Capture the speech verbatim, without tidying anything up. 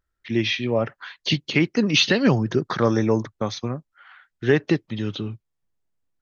Flash'i var. Ki Caitlyn işlemiyor muydu Kral Eli olduktan sonra? Reddet mi diyordu?